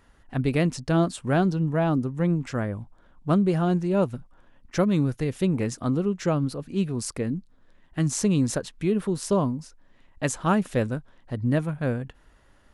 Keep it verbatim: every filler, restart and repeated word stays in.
and began to dance round and round the ring trail, one behind the other, drumming with their fingers on little drums of eagle skin, and singing such beautiful songs as High Feather had never heard.